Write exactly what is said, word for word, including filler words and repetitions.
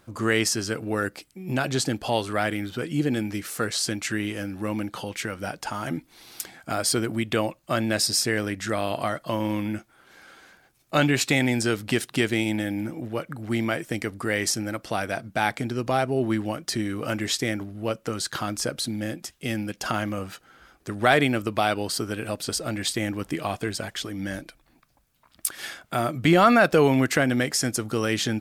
grace is at work, not just in Paul's writings, but even in the first century and Roman culture of that time, uh, so that we don't unnecessarily draw our own understandings of gift giving and what we might think of grace and then apply that back into the Bible. We want to understand what those concepts meant in the time of the writing of the Bible so that it helps us understand what the authors actually meant. Uh, beyond that, though, when we're trying to make sense of Galatians,